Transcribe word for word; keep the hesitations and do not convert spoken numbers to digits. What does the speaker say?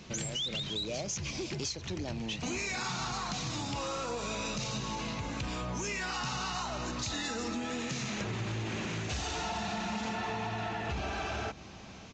de la vieillesse et surtout de l'amour.